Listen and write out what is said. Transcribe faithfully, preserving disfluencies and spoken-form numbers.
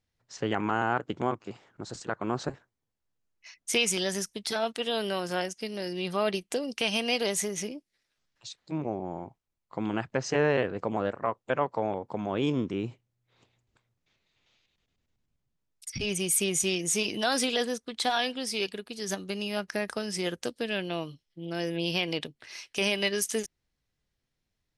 Se llama Arctic Monkey, no sé si la conoces. Sí, sí las he escuchado, pero no, sabes que no es mi favorito. ¿Qué género es ese? Es como, como una especie de, de como de rock, pero como, como indie. Sí, sí, sí, sí, sí. No, sí las he escuchado, inclusive creo que ellos han venido acá a concierto, pero no, no es mi género. ¿Qué género usted?